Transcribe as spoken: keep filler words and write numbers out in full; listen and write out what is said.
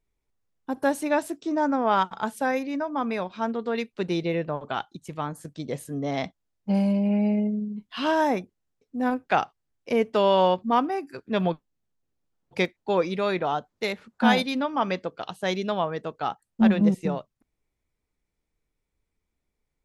私が好きなのは、朝入りの豆をハンドドリップで入れるのが一番好きですね。えー、はい。なんか、えっと、豆でも結構いろいろあって、深はい。入りの豆とか浅入りの豆とかあるんうんうんうん。ですよ。